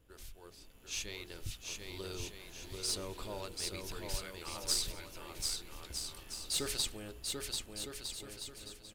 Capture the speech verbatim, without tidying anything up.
shade of blue, so call it maybe thirty-five knots. Surface wind, surface wind, surface wind, surface wind.